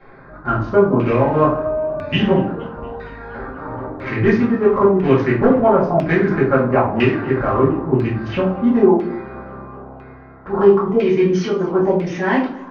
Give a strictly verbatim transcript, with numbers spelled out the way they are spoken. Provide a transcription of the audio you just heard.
Un seul mot d'ordre, vivons. J'ai décidé d'être libre, c'est bon pour la santé, de Stéphane Garnier, qui est paru aux éditions Idéo. Pour écouter les émissions de Bretagne cinq,